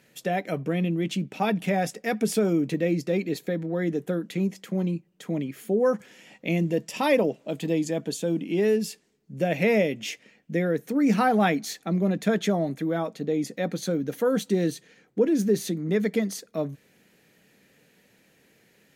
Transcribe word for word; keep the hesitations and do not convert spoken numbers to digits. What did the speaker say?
Stack of Brandon Ritchie podcast episode. Today's date is February the thirteenth, twenty twenty-four, and the title of today's episode is The Hedge. There are three highlights I'm going to touch on throughout today's episode. The first is, what is the significance of